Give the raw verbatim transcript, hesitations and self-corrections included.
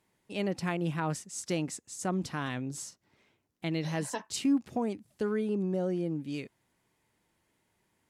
in a tiny house stinks sometimes, and it has two point three million views.